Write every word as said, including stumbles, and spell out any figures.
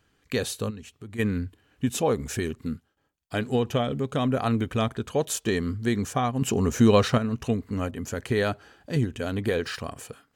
Gestern nicht beginnen. Die Zeugen fehlten. Ein Urteil bekam der Angeklagte trotzdem. Wegen Fahrens ohne Führerschein und Trunkenheit im Verkehr erhielt er eine Geldstrafe.